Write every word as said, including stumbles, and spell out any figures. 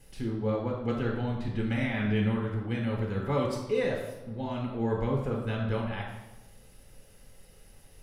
to uh, what, what they're going to demand in order to win over their votes if one or both of them don't act